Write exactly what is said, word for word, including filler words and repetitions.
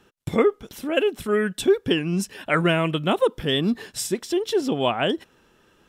Poop threaded through two pins around another pin six inches away.